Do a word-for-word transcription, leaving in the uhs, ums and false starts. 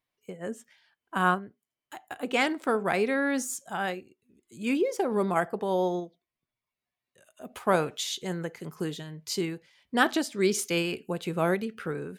is. Um, again, for writers, uh, you use a remarkable approach in the conclusion to not just restate what you've already proved,